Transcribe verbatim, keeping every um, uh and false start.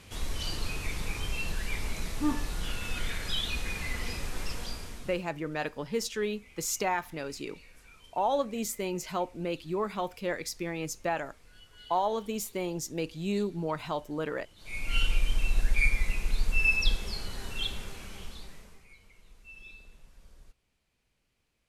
They have your medical history, the staff knows you. All of these things help make your healthcare experience better. All of these things make you more health literate.